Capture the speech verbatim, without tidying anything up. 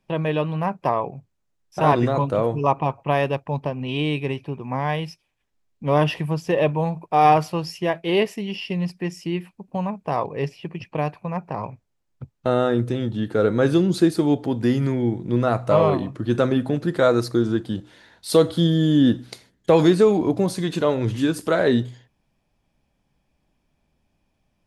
é melhor no Natal, Ah, no sabe? Quando tu for Natal. lá pra Praia da Ponta Negra e tudo mais. Eu acho que você é bom associar esse destino específico com Natal, esse tipo de prato com Natal. Ah, entendi, cara. Mas eu não sei se eu vou poder ir no, no Natal aí, Ah, porque tá meio complicado as coisas aqui. Só que talvez eu, eu consiga tirar uns dias pra ir.